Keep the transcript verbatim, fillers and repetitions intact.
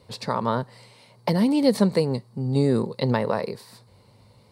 trauma, and I needed something new in my life.